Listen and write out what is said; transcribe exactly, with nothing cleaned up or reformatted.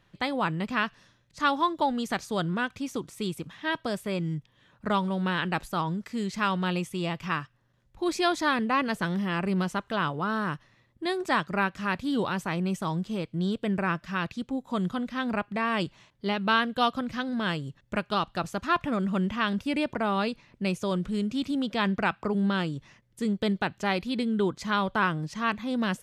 ไต้หวันนะคะชาวฮ่องกงมีสัดส่วนมากที่สุด สี่สิบห้าเปอร์เซ็นต์ รองลงมาอันดับสองคือชาวมาเลเซียค่ะผู้เชี่ยวชาญด้านอสังหาริมทรัพย์กล่าวว่าเนื่องจากราคาที่อยู่อาศัยในสองเขตนี้เป็นราคาที่ผู้คนค่อนข้างรับได้และบ้านก็ค่อนข้างใหม่ประกอบกับสภาพถนนหนทางที่เรียบร้อยในโซนพื้นที่ที่มีการปรับปรุงใหม่จึงเป็นปัจจัยที่ดึงดูดชาวต่างชาติให้มา